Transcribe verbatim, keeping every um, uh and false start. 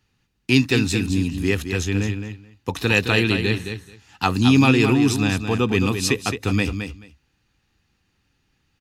Intenzivní dvě vteřiny, po které tajili dech a vnímali různé podoby noci a tmy.